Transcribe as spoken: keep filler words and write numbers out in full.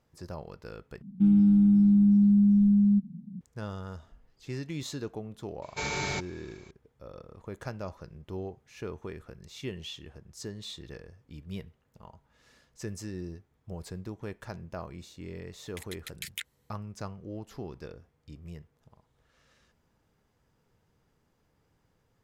知道我的本。那其实律师的工作啊，就是呃会看到很多社会很现实、很真实的一面哦，甚至某程度会看到一些社会很肮脏龌龊的一面。